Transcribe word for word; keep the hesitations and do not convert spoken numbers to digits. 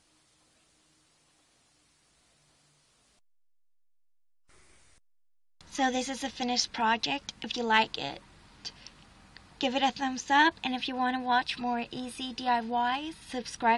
So this is a finished project. If you like it, give it a thumbs up, and if you want to watch more easy D I Ys, subscribe.